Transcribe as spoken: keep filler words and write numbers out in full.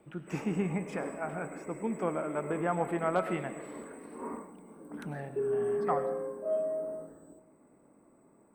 Tutti, cioè, a questo punto la, la beviamo fino alla fine. Eh, no.